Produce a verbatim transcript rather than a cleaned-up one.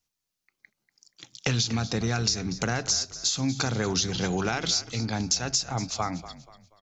Els materials emprats són carreus irregulars enganxats amb fang.